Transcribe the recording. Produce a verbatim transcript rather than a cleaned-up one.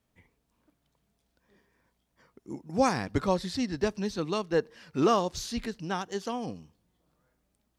Why? Because you see the definition of love, that love seeketh not its own.